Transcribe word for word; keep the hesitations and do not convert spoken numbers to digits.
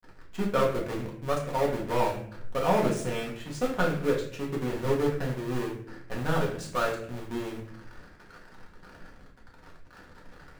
She felt that they must all be wrong, but all the same, she sometimes wished she could be a noble kangaroo and not a despised human being.